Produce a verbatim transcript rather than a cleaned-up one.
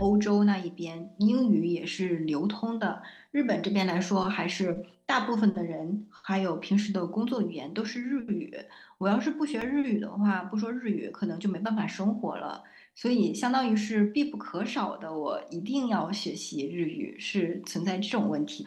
欧洲那一边英语也是流通的，日本这边来说还是大部分的人还有平时的工作语言都是日语。我要是不学日语的话，不说日语可能就没办法生活了，所以相当于是必不可少的，我一定要学习日语，是存在这种问题。